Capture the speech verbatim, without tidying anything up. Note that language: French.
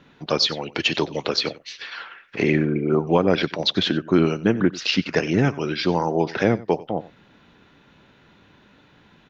augmentation, une petite augmentation. Et euh, voilà, je pense que, c'est le- que même le psychique derrière euh, joue un rôle très important.